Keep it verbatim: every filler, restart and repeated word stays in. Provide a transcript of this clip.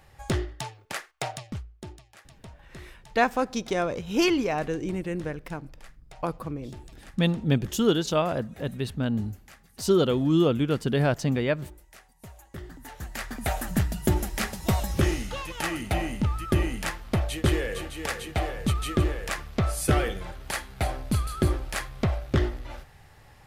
Derfor gik jeg helhjertet ind i den valgkamp og kom ind. Men, men betyder det så, at, at hvis man sidder derude og lytter til det her og tænker, jeg vil